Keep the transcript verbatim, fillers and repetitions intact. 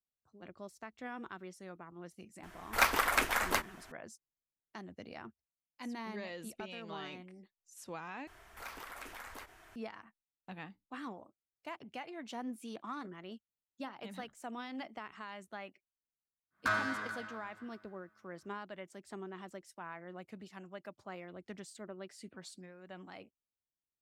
political spectrum. Obviously, Obama was the example. And then it was Riz. End of video. And then Riz the being other like one, swag. Yeah. Okay. Wow. Get get your Gen Z on, Maddie. Yeah, it's like someone that has like it comes, it's like derived from like the word charisma, but it's like someone that has like swag or like could be kind of like a player. Like they're just sort of like super smooth and like